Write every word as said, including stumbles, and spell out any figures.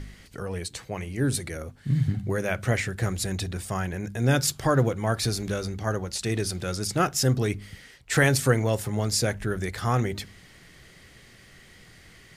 early as twenty years ago, mm-hmm. where that pressure comes in to define. And, and that's part of what Marxism does and part of what statism does. It's not simply transferring wealth from one sector of the economy to